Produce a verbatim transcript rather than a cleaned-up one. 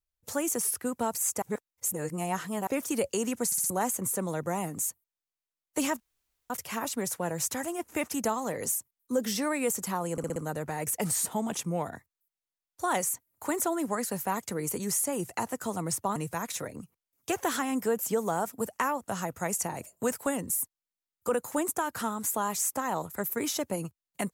Place a scoop-up stuff fifty to eighty percent less than similar brands. They have soft cashmere sweaters starting at fifty dollars, luxurious Italian leather bags, and so much more. Plus, Quince only works with factories that use safe, ethical, and responsible manufacturing. Get the high-end goods you'll love without the high price tag with Quince. Go to quince.com slash style for free shipping and